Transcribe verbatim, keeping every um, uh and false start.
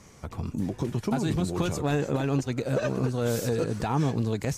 kommen. Also ich muss kurz, weil weil unsere äh, unsere äh, Dame, unsere Gästin